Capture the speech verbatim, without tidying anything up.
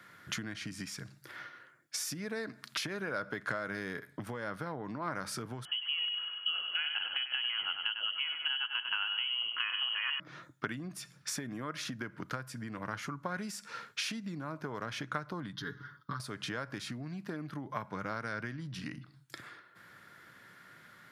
Ciune și zise: Sire, cererea pe care voi avea onoarea să vă prinți, seniori și deputați din orașul Paris și din alte orașe catolice, asociate și unite într-o apărare a religiei.